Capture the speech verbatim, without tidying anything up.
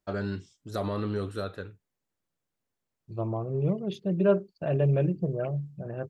Ben zamanım yok zaten. Zamanın yok işte biraz eğlenmelisin ya. Yani hep